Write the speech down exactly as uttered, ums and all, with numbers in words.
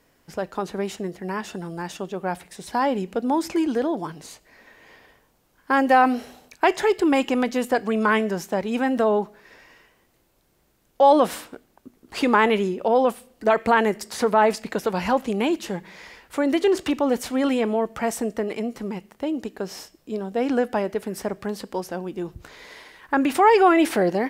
It's like Conservation International, National Geographic Society, but mostly little ones. And um, I try to make images that remind us that even though all of humanity, all of our planet survives because of a healthy nature, for indigenous people, it's really a more present and intimate thing because, you know, they live by a different set of principles than we do. And before I go any further,